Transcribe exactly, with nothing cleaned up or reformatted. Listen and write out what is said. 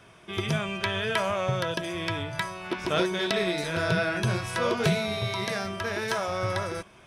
अंधियारी सगली रैन सोई